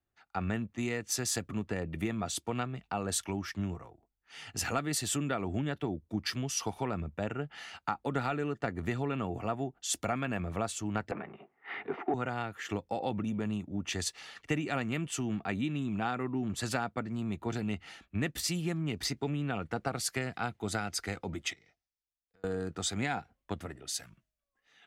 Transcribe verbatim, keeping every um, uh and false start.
a Mentiece sepnuté dvěma sponami a lesklou šňůrou. Z hlavy si sundal huňatou kučmu s chocholem per a odhalil tak vyholenou hlavu s pramenem vlasů na temeni. V uhrách šlo o oblíbený účes, který ale Němcům a jiným národům se západními kořeny nepříjemně připomínal tatarské a kozácké obyčeje. E, to jsem já, potvrdil jsem.